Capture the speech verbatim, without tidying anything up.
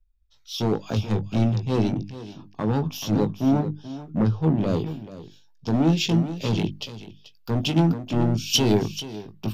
So I have been hearing about Singapore my whole life. The musician added, continuing to save to